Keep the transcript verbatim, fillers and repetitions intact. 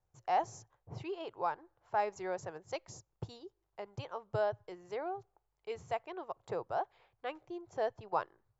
It's S three eight one five zero seven six P and date of birth is zero is second of October nineteen thirty one.